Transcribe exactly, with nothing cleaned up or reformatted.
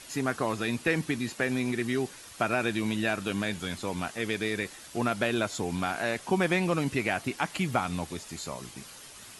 Sì, ma cosa? In tempi di spending review parlare di un miliardo e mezzo, insomma, è vedere una bella somma. Eh, come vengono impiegati? A chi vanno questi soldi?